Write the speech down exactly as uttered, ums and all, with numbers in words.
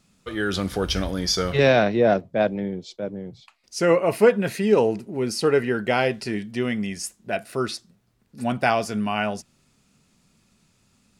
years, unfortunately. So yeah, yeah, bad news, bad news. So A Foot in the Field was sort of your guide to doing these, that first one thousand miles.